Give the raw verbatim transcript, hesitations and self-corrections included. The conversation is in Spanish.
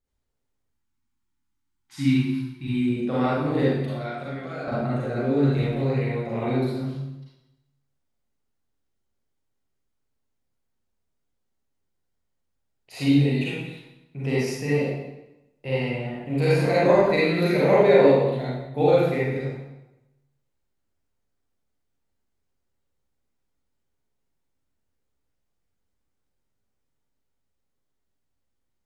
Sí, y tomar como que, tomar también para mantenerlo en el tiempo de que tomarlo y usar. Sí, de hecho, de este, eh, entonces tocan rock, ¿tienen música propia o tocan covers? ¿Qué, qué tocan?